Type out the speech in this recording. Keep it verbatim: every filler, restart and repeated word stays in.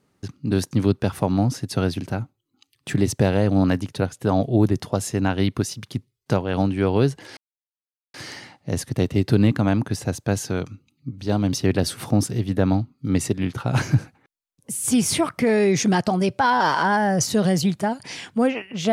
de ce niveau de performance et de ce résultat? Tu l'espérais? On a dit que c'était en haut des trois scénarios possibles qui t'auraient rendu heureuse. Est-ce que tu as été étonnée quand même que ça se passe bien, même s'il y a eu de la souffrance, évidemment, mais c'est de l'ultra? C'est sûr que je ne m'attendais pas à ce résultat. Moi,